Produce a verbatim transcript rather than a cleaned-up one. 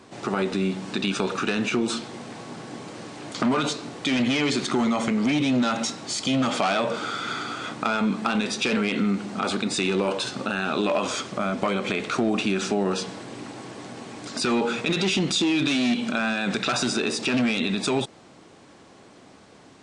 provide the, the default credentials. And what it's doing here is it's going off and reading that schema file, um, and it's generating, as we can see, a lot, uh, a lot of uh, boilerplate code here for us. So, in addition to the uh, the classes that it's generated, it's also